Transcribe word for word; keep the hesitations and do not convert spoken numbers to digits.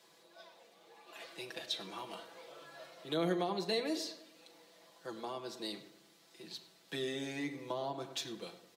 I think that's her mama. You know what her mama's name is? Her mama's name is Big Mama Tuba.